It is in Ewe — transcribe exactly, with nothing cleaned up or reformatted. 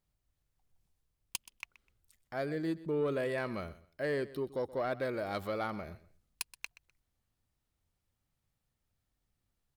Alilikpowo le yame eye to kɔkɔ aɖe le ave la me.